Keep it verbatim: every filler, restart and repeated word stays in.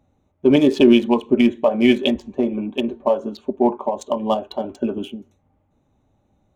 The miniseries was produced by Muse Entertainment Enterprises for broadcast on Lifetime Television.